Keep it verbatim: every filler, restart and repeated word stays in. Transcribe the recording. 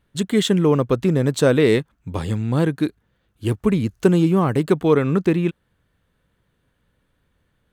Education லோன பத்தி நெனச்சாலே பயமா இருக்கு. எப்படி இத்தனையையும் அடைக்கப் போறேன்னு தெரியல.